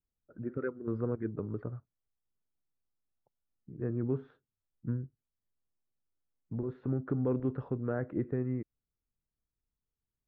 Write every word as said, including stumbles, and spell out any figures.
دي طريقة منظمة جدا بصراحة. يعني بص. مم. بص ممكن برضو تاخد معاك ايه تاني.